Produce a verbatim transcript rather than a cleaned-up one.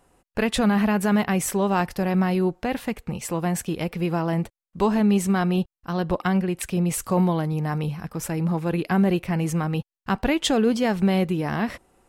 Prečo nahrádzame aj slová, ktoré majú perfektný slovenský ekvivalent bohemizmami alebo anglickými skomoleninami, ako sa im hovorí amerikanizmami? A prečo ľudia v médiách